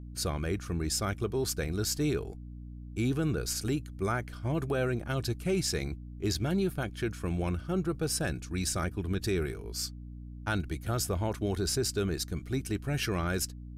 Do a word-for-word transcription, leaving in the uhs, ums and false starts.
Some are made from recyclable stainless steel. Even the sleek black hard-wearing outer casing is manufactured from one hundred percent recycled materials. And because the hot water system is completely pressurized,